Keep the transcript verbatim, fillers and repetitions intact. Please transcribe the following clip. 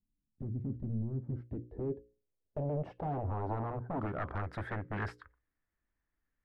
der sich auf dem Moor versteckt hält, in den Steinhäusern am Hügelabhang zu finden ist.